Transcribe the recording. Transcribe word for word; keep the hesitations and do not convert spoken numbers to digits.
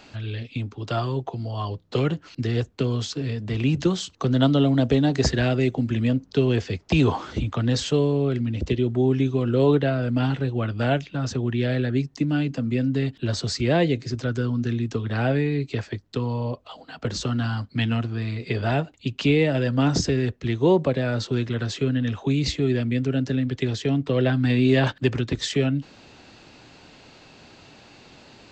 el imputado como autor de estos eh, delitos, condenándolo a una pena que será de cumplimiento efectivo. Y con eso el Ministerio Público logra además resguardar la seguridad de la víctima y también de la sociedad, ya que se trata de un delito grave que afectó a una persona menor de edad y que además se desplegó para su declaración en el juicio y también durante la investigación todas las medidas de protección